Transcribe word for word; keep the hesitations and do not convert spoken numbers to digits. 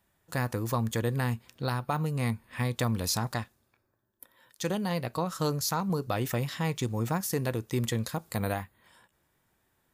Ca tử vong cho đến nay là ba mươi nghìn hai trăm lẻ sáu ca. Cho đến nay đã có hơn sáu mươi bảy phẩy hai triệu mũi vaccine đã được tiêm trên khắp Canada.